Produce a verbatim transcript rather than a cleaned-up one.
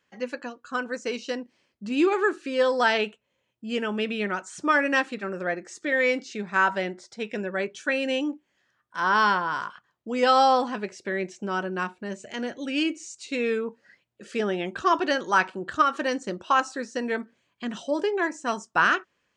difficult conversation. Do you ever feel like, you know, maybe you're not smart enough, you don't have the right experience, you haven't taken the right training? Ah, we all have experienced not enoughness, and it leads to feeling incompetent, lacking confidence, imposter syndrome, and holding ourselves back.